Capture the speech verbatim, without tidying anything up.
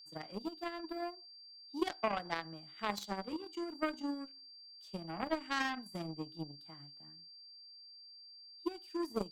مزرعه گندم یه عالمه حشره جور و جور کنار هم زندگی می‌کردن. یک روز